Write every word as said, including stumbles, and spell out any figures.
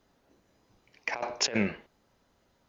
Katzen.